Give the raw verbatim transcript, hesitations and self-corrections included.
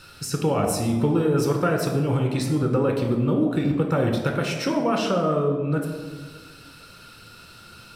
ситуації, коли звертаються до нього якісь люди далекі від науки і питають, так а що ваша